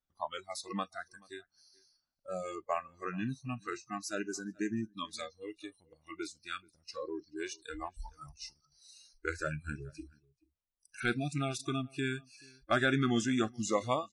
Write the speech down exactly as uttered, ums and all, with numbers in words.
کامل هست. حالا من تک تک برنامه ها رو نمیخونم، خواهش میکنم سری بزنید ببینید نامزدها رو که خب حالا به زودی هم در چهار اردیبهشت اعلام خواهند شد بهترین هایلایتی. خدمتتون عرض کنم که برگردیم به موضوع یاکوزاها.